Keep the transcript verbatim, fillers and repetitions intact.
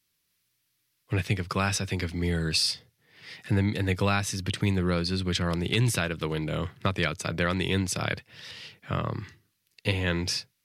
When I think of glass, I think of mirrors. And the, and the glass is between the roses, which are on the inside of the window, not the outside. They're on the inside. Um, and